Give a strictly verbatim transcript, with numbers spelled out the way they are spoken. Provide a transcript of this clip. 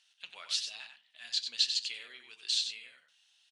"And what's that?" asked Missus Carey with a sneer.